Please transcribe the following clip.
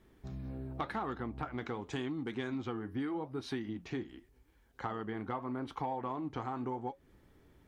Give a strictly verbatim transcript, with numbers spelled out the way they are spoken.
A CARICOM technical team begins a review of the C E T. Caribbean governments called on to hand over